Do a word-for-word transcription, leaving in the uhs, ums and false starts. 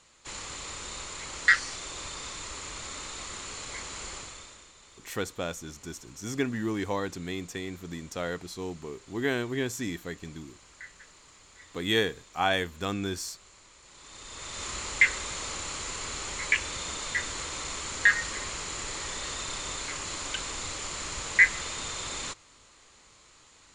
Trespass is distance. This is gonna be really hard to maintain for the entire episode, but we're gonna we're gonna see if I can do it. But yeah, I've done this